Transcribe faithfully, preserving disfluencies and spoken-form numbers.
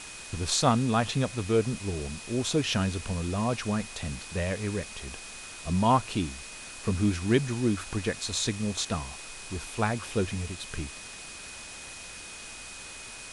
with the sun lighting up the verdant lawn, also shines upon a large white tent there erected, a marquee from whose ribbed roof projects a signal staff, with flag floating at its peak.